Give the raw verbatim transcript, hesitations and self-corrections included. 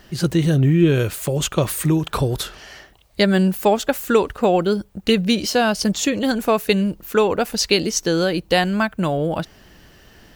Så det her nye forskerflåtkort. Jamen, forskerflåtkortet, det viser sandsynligheden for at finde flåter forskellige steder i Danmark, Norge og